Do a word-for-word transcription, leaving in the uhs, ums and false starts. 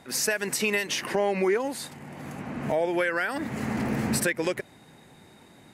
seventeen inch chrome wheels all the way around. Let's take a look at